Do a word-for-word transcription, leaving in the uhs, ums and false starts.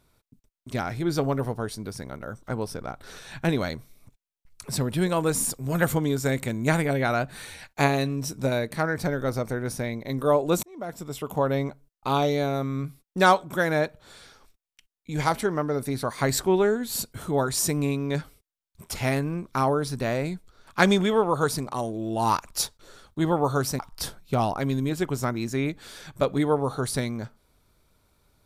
yeah, he was a wonderful person to sing under. I will say that. Anyway, so we're doing all this wonderful music and yada, yada, yada. And the countertenor goes up there to sing. And girl, listening back to this recording, I am... Um, now, granted, you have to remember that these are high schoolers who are singing ten hours a day. I mean, we were rehearsing a lot. We were rehearsing, y'all. I mean, the music was not easy, but we were rehearsing